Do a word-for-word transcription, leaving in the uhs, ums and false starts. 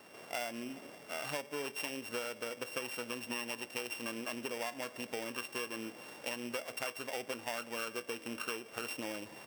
um, help really change the, the, the face of engineering education and, and get a lot more people interested in, in the types of open hardware that they can create personally.